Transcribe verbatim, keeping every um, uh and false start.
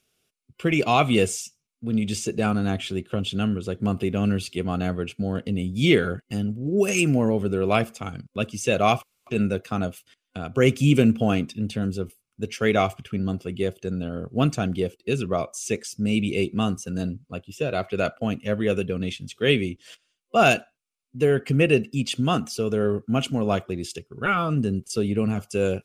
pretty obvious when you just sit down and actually crunch the numbers. Like monthly donors give on average more in a year and way more over their lifetime. Like you said, often the kind of uh, break even point in terms of the trade-off between monthly gift and their one-time gift is about six, maybe eight months. And then, like you said, after that point, every other donation's gravy. But they're committed each month, so they're much more likely to stick around. And so you don't have to